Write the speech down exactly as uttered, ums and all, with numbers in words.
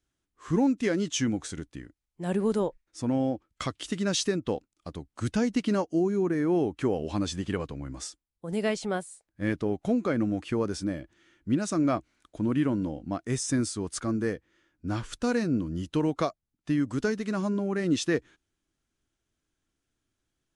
フロンティアに注目するっていう。なるほど。その画期的な視点と、あと具体的な応用例を今日はお話しできればと思います。お願いします。えーと、今回の目標はですね、皆さんがこの理論の、まあ、エッセンスをつかんで、ナフタレンのニトロ化っていう具体的な反応を例にして、